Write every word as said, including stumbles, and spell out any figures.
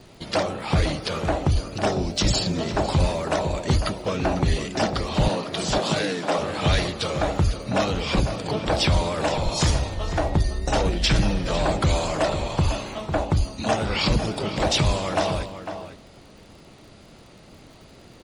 हैदर हैदर वो जिसने उखाड़ा एक पल में एक हाथ से हैदर हैदर मरहब को पछाड़ा और झंडा गाड़ा मरहब को पछाड़ा।